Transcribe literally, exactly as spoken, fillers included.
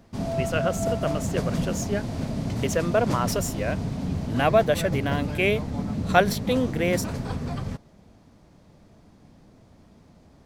द्विसहस्रतमस्य वर्षस्य डिसेम्बर् मासस्य नवदशदिनाङ्के हल्स्टिङ्ग् ग्रेस्